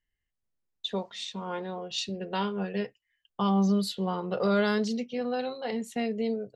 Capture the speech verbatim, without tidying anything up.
Çok şahane olmuş. Şimdiden böyle ağzım sulandı. Öğrencilik yıllarımda en sevdiğim